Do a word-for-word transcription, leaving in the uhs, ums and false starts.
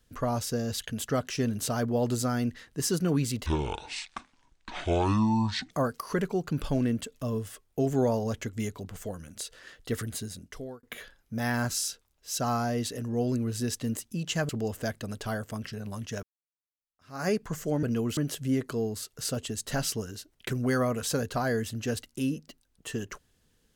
process, construction, and sidewall design, this is no easy task. Tires are a critical component of overall electric vehicle performance. Differences in torque, mass, size, and rolling resistance each have a visible effect on the tire function and longevity. High-performance noticeable vehicles such as Teslas can wear out a set of tires in just eight to twelve.